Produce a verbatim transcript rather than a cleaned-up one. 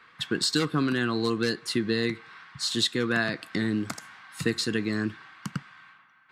but still coming in a little bit too big. Let's just go back and fix it again.